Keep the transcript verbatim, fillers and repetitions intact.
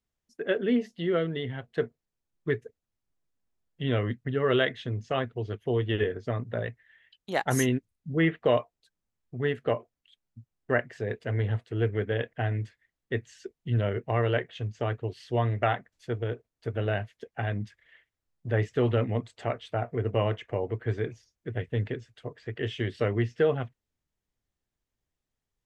at least you only have to, with, you know, your election cycles are four years, aren't they? Yes. I mean, we've got, we've got Brexit and we have to live with it. And it's, you know, our election cycle swung back to the, to the left, and they still don't want to touch that with a barge pole because it's, they think it's a toxic issue. So we still have